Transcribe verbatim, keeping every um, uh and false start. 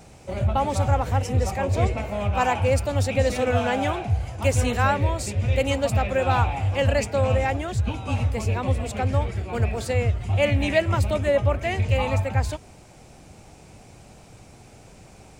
Vamos a trabajar sin descanso para que esto no se quede solo en un año, que sigamos teniendo esta prueba el resto de años y que sigamos buscando, bueno, pues eh, el nivel más top de deporte, que en este caso